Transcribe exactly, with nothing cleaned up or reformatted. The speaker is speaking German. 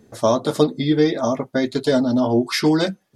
Der Vater von Yue arbeitete an einer Hochschule.